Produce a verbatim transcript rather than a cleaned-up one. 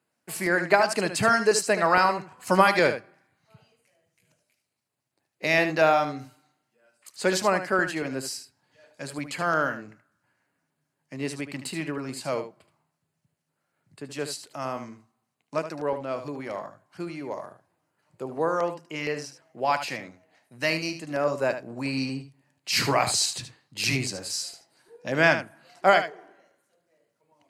fear, and God's going to turn this thing around for my good. And um, so I just want to encourage you in this as we turn and as we continue to release hope, to just um, let the world know who we are, who you are. The world is watching. They need to know that we trust Jesus. Amen. All right.